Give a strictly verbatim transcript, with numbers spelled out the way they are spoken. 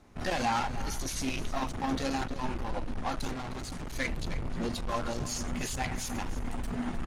Montella is the seat of Montella-Dongo Autonomous Prefecture, which borders Kazakhstan.